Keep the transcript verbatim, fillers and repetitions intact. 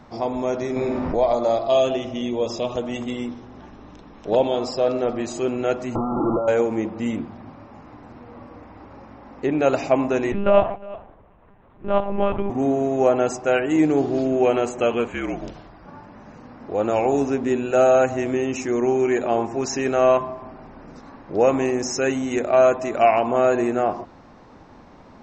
محمد وعلى آله وصحبه ومن سن بسنته إلى يوم الدين. إن الحمد لله نحمده ونستعينه ونستغفره ونعوذ بالله من شرور أنفسنا ومن سيئات أعمالنا.